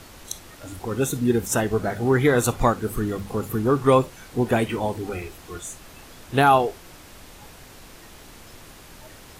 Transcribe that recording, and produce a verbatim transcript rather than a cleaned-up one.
As of course, that's the beauty of Cyberback. And we're here as a partner for you, of course. For your growth, we'll guide you all the way, of course. Now,